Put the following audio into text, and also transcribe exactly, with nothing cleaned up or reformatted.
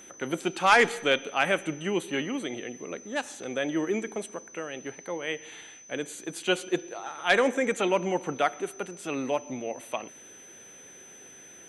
okay, with the types that I have deduced you're using here. And you go like, yes, and then you're in the constructor and you hack away. And it's, it's just, it, I don't think it's a lot more productive, but it's a lot more fun.